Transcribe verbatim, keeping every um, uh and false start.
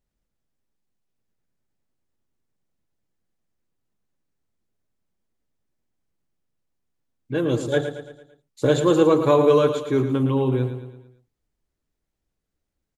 Değil mi? Saç, saçma sapan kavgalar çıkıyor, bilmem ne oluyor.